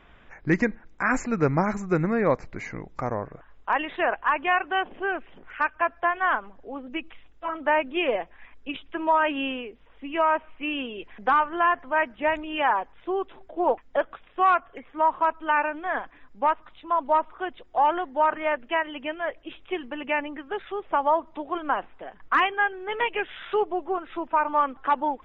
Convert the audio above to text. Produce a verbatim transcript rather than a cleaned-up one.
Lekin aslida mag'zida nima yotibdi shu qarorda? Alisher, agarda siz haqiqatan ham O'zbekistondagi ijtimoiy, siyosiy, davlat va jamiyat, sud, huquq, iqtisod islohotlarini bosqichma-bosqich olib borayotganligini izchil bilganingizda shu savol tug'ilmasdi. Aynan nimaga shu bugun shu farmon qabul